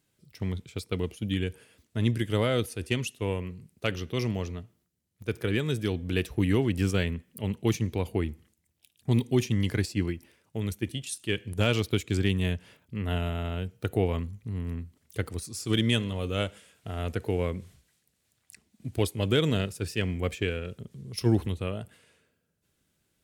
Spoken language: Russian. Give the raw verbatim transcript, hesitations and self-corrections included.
что мы сейчас с тобой обсудили, они прикрываются тем, что также тоже можно. Ты откровенно сделал, блядь, хуёвый дизайн. Он очень плохой. Он очень некрасивый. Он эстетически, даже с точки зрения э, такого, э, как его, современного, да, э, такого постмодерна, совсем вообще шурухнутого,